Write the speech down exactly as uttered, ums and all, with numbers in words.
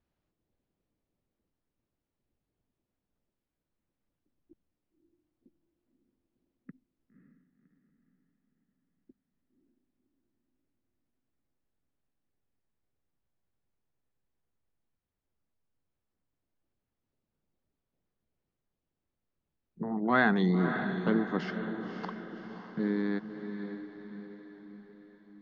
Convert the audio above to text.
والله يعني حلو فشخ. إيه،